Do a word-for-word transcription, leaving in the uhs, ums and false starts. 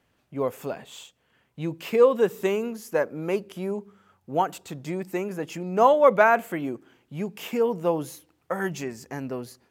your flesh. You kill the things that make you want to do things that you know are bad for you. You kill those urges and those